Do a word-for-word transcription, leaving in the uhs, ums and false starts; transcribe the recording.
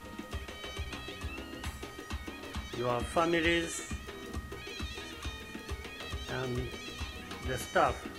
your families and the staff